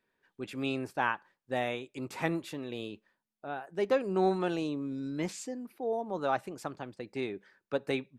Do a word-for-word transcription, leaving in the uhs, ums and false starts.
which means that they intentionally, uh, they don't normally misinform, although I think sometimes they do, but they